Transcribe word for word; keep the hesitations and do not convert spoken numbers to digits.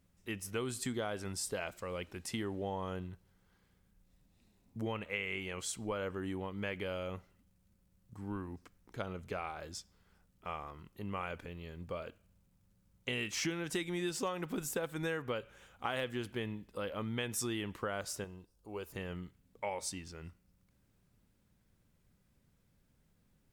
it's those two guys and Steph are like the tier one, one A, you know, whatever you want, mega group kind of guys, um, in my opinion. But and it shouldn't have taken me this long to put Steph in there, but I have just been like immensely impressed and with him all season.